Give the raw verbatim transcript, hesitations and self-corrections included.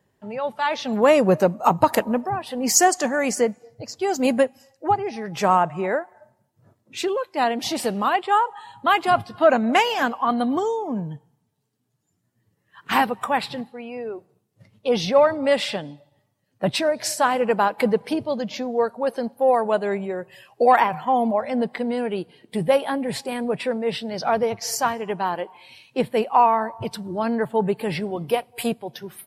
in the old-fashioned way with a, a bucket and a brush. And he says to her, he said, excuse me, but what is your job here? She looked at him. She said, my job? My job's to put a man on the moon. I have a question for you. Is your mission that you're excited about, could the people that you work with and for, whether you're or at home or in the community, do they understand what your mission is? Are they excited about it? If they are, it's wonderful because you will get people to